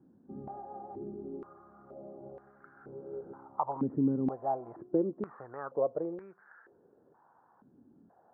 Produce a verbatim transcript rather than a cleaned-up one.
Από μεσημέρου Μεγάλης Πέμπτης, εννέα του Απρίλη,